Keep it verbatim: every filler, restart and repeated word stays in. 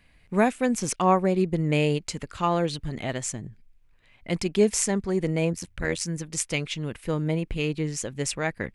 Reference has already been made to the collars upon Edison, and to give simply the names of persons of distinction would fill many pages of this record.